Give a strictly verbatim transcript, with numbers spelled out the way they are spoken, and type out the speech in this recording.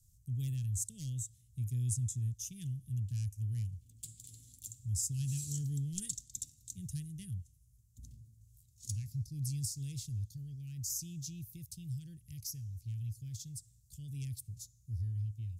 The way that installs, it goes into that channel in the back of the rail. We'll slide that wherever we want it and tighten it down. So that concludes the installation of the Cargo Glide C G fifteen hundred X L. If you have any questions, call the experts. We're here to help you out.